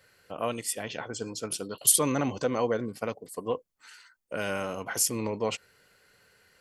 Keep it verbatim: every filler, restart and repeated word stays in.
اه نفسي اعيش احداث المسلسل ده، خصوصا ان انا مهتم قوي بعلم الفلك والفضاء. أه بحس ان الموضوع